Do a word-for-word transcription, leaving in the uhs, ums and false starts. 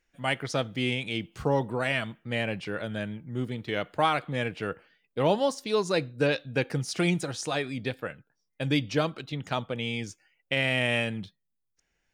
Microsoft being a program manager and then moving to a product manager, it almost feels like the the constraints are slightly different, and they jump between companies, and